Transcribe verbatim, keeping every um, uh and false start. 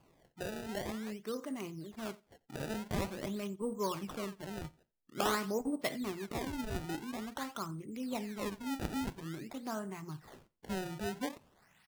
để, để anh nghiên cứu cái này nữa thôi. Để anh ta rồi anh lên Google anh xem thử là ba bốn cái tỉnh nào nó thấy là biển đây nó có còn những cái danh lam thắng cảnh, những cái nơi nào mà thường thu hút